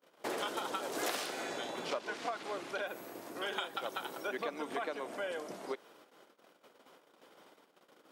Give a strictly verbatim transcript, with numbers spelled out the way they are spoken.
What the fuck was that? Really? That you was can move, you can move. Fail. Wait.